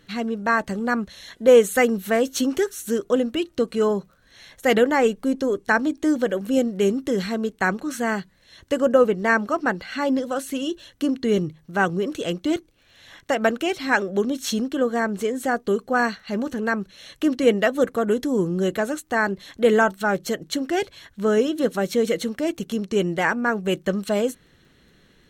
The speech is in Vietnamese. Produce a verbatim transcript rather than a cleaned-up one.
hai mươi ba tháng năm để giành vé chính thức dự Olympic Tokyo. Giải đấu này quy tụ tám mươi tư vận động viên đến từ hai mươi tám quốc gia. Taekwondo Việt Nam góp mặt hai nữ võ sĩ Kim Tuyền và Nguyễn Thị Ánh Tuyết. Tại bán kết hạng bốn mươi chín ki lô gam diễn ra tối qua hai mươi mốt tháng năm, Kim Tuyền đã vượt qua đối thủ người Kazakhstan để lọt vào trận chung kết. Với việc vào chơi trận chung kết thì Kim Tuyền đã mang về tấm vé